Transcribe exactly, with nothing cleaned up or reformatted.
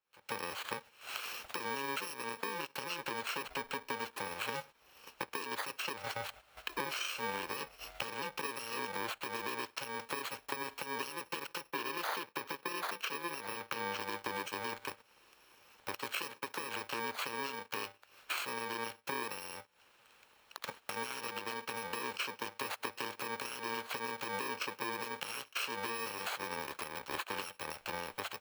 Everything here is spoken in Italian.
proposto, poi mangiavano correttamente un certo tipo di cose, e poi li facevamo uscire per riprovare il gusto, vedere qualcosa come cambiava, per capire se tutto quello faceva una volta ingerito di gelato. Perché certe cose che inizialmente sono di natura amara diventano dolci, piuttosto che il contrario, inizialmente dolci poi diventa acido, adesso non mi ricordo, ho studiato l'anatomia, questo